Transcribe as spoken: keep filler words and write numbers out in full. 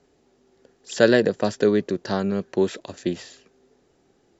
select the fastest way to Towner Post Office